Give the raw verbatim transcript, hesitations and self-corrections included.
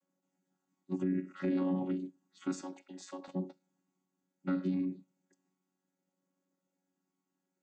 Rue Réa-Henri, soixante mille cent trente, Bagnères.